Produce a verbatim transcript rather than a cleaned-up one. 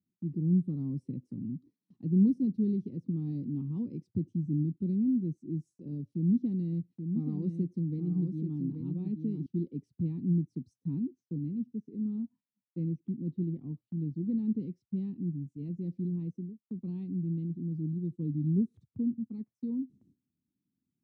die Grundvoraussetzung. Also muss natürlich erstmal Know-how-Expertise mitbringen. Das ist äh, für mich eine für mich Voraussetzung, eine wenn ich mit jemandem arbeite. Jemand ich will Experten mit Substanz, so nenne ich das immer. Denn es gibt natürlich auch viele sogenannte Experten, die sehr, sehr viel heiße Luft verbreiten. Die nenne ich immer so liebevoll die Luftpumpenfraktion.